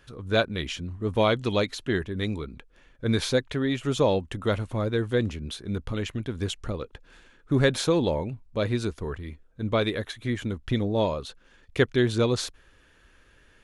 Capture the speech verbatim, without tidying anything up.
of that nation revived the like spirit in England, and the sectaries resolved to gratify their vengeance in the punishment of this prelate, who had so long, by his authority, and by the execution of penal laws, kept their zealous